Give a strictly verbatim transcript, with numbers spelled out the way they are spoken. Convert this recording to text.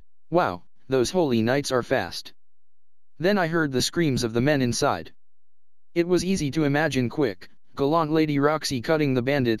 Wow, those holy knights are fast. Then I heard the screams of the men inside. It was easy to imagine quick, gallant Lady Roxy cutting the bandits